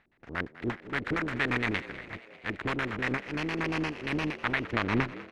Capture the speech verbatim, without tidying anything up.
Right? It, it could have been anything. It could have been, no, no, no, no, no, no, no, no, I'm telling you.